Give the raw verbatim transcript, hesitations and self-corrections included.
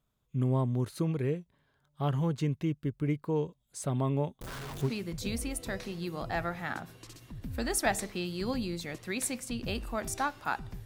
ᱱᱚᱶᱟ ᱢᱩᱨᱥᱩᱢ ᱨᱮ ᱟᱨᱦᱚᱸ ᱡᱤᱱᱛᱤ ᱯᱤᱯᱲᱤ ᱠᱚ ᱥᱟᱢᱟᱝᱚᱜ will be the juiciest turkey you will ever have. For this recipe, you will use your three sixty eight quart stock pot,